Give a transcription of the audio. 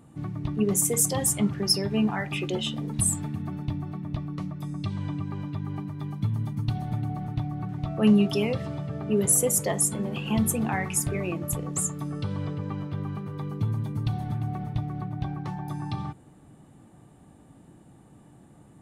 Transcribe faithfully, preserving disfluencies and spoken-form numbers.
You assist us in preserving our traditions. When you give, you assist us in enhancing our experiences.